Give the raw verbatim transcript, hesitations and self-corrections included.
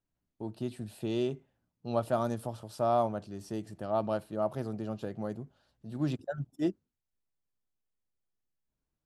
Ok, tu le fais, on va faire un effort sur ça, on va te laisser, et cetera. Bref, et après, ils ont été gentils avec moi et tout. Et du coup, j'ai quand même fait.